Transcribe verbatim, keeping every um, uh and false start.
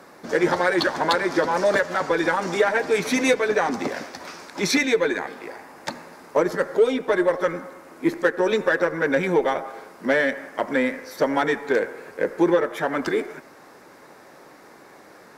यदि हमारे हमारे जवानों ने अपना बलिदान दिया है तो इसीलिए बलिदान दिया है, इसीलिए बलिदान दिया है, और इसमें कोई परिवर्तन इस पेट्रोलिंग पैटर्न में नहीं होगा। मैं अपने सम्मानित पूर्व रक्षा मंत्री